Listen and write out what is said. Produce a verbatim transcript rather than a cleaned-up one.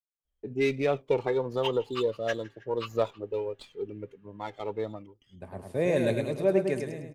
دي دي اكتر حاجه مزاوله فيها فعلا في حوار الزحمه دوت لما تبقى معاك عربيه مانوال. ده حرفيا، لكن اوتوماتيك كسبان.